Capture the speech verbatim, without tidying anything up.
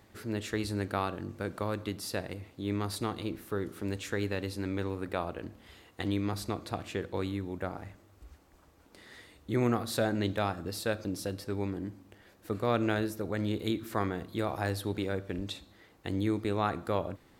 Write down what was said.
from the trees in the garden, but God did say, you must not eat fruit from the tree that is in the middle of the garden, and you must not touch it, or you will die. You will not certainly die, the serpent said to the woman, for God knows that when you eat from it, your eyes will be opened, and you will be like God,